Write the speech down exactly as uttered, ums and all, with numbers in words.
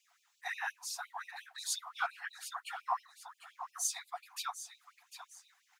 And so we're going to do some cutting here, some cutting here, some cutting here. Let's see if I can tell, see if I can tell, see if I can tell.